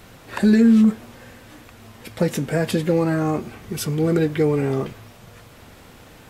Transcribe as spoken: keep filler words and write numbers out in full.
Hello. There's plates and patches going out. Got some limited going out.